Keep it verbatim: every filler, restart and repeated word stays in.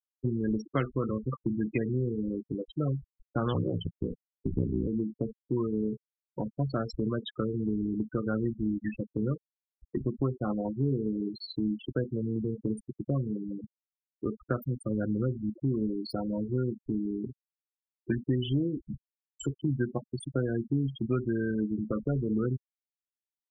Il ne laisse pas le choix d'en faire que de gagner euh, ce match-là. Hein. Ah non, non, c'est c'est ça. Le, le Classico euh, en France, ça reste le match quand même le, le plus regardé du, du championnat. Et pourquoi ça a avancé, euh, c'est, je sais pas si la même idée que c'est pas, mais euh, de toute façon, ça regarde le match, du coup, euh, c'est un enjeu que, que le P S G, surtout de par sa supériorité, se doit de, de ne pas perdre de l'O M.